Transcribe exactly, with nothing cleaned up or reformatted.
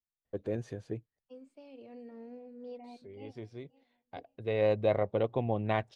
Competencia, sí. En serio, no, mira Sí, que sí, sí. Ah, De, de raperos como Nach.